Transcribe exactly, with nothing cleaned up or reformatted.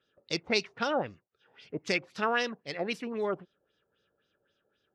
It takes time. It takes time, and anything worth